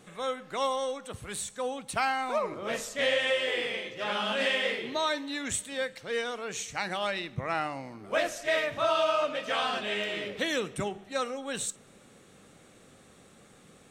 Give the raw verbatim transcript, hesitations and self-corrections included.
Ever go to Frisco town? Whiskey, Johnny. Mine you steer clear as Shanghai Brown. Whiskey for me, Johnny. He'll dope your whiskey.